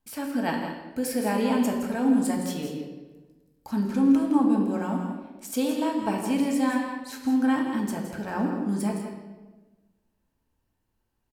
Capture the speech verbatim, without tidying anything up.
फिसाफोरा बोसोरारि आनजादफोराव नुजाथियो। खनफ्रोमबो नबेम्बराव से लाख बाजि रोजा सुफुंग्रा आनजादफोराव नुजाथियो।